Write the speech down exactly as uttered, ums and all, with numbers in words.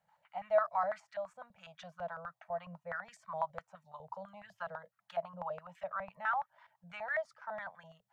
And there are still some pages that are reporting very small bits of local news that are getting away with it right now. There is currently